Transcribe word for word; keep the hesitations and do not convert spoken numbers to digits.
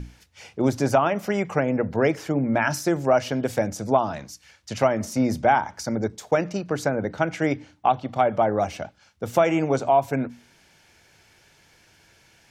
It was designed for Ukraine to break through massive Russian defensive lines, to try and seize back some of the twenty percent of the country occupied by Russia. The fighting was often